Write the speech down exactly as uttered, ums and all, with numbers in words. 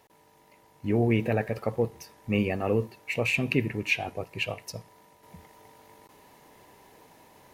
Jó ételeket kapott, mélyen aludt, s lassan kivirult sápadt kis arca.